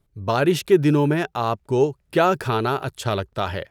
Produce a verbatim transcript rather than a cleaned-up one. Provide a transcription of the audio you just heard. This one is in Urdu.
بارش کے دنوں میں آپ کو کیا کھانا اچھا لگتا ہے؟